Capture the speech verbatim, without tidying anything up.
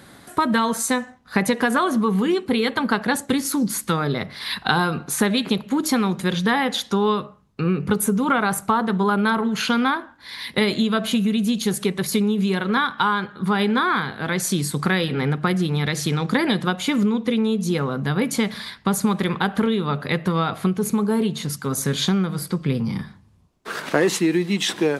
подался. Хотя, казалось бы, вы при этом как раз присутствовали. Советник Путина утверждает, что процедура распада была нарушена, и вообще юридически это все неверно, а война России с Украиной, нападение России на Украину, это вообще внутреннее дело. Давайте посмотрим отрывок этого фантасмагорического совершенно выступления. А если юридическое